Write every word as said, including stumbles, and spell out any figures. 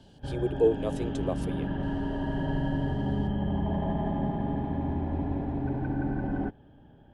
he would owe nothing to Lafayette.